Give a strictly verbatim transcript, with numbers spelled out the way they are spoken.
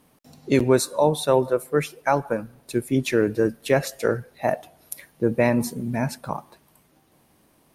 It was also the first album to feature the Jester Head, the band's mascot.